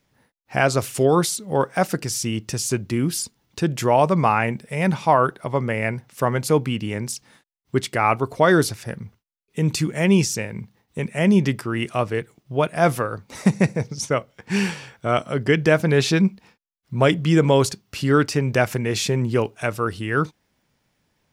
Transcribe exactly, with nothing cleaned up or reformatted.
has a force or efficacy to seduce, to draw the mind and heart of a man from its obedience, which God requires of him, into any sin, in any degree of it, whatever. So, uh, a good definition might be the most Puritan definition you'll ever hear.